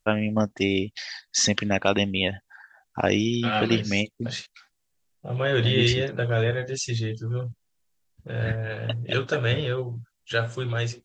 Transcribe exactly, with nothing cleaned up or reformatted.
para me manter sempre na academia. Aí, Ah, mas infelizmente, acho que a é maioria aí desse. é- da galera é desse jeito, viu? É, eu também, eu já fui mais